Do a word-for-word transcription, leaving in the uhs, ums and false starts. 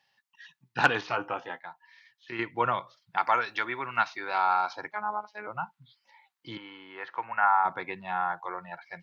dar el salto hacia acá. Sí, bueno, aparte, yo vivo en una ciudad cercana a Barcelona y es como una pequeña colonia argentina